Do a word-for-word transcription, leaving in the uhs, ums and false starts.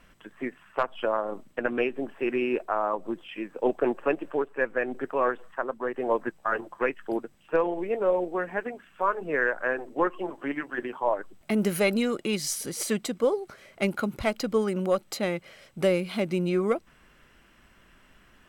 to see such a, an amazing city, uh, which is open twenty-four seven. People are celebrating all the time, great food. So, you know, we're having fun here and working really, really hard. And the venue is suitable and compatible in what uh, they had in Europe?